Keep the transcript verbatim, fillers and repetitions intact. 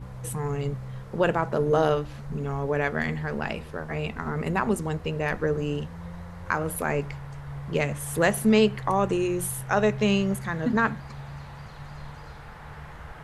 sign, what about the love, you know, or whatever in her life, right? Um, and that was one thing that really, I was like, yes, let's make all these other things kind of not